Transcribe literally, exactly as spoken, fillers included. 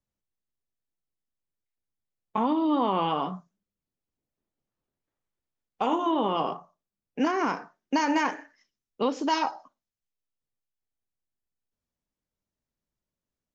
哦哦，那那那螺丝刀。